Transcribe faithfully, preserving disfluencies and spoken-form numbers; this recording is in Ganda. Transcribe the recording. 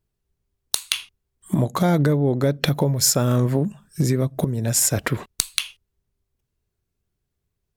Mukaaga bw'ogattako musanvu ziba kkumi na ssatu.